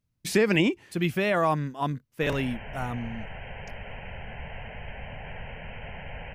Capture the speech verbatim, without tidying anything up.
seventy. To be fair, I'm I'm fairly um,